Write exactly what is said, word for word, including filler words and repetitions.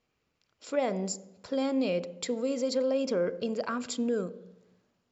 Friends planned to visit later in the afternoon.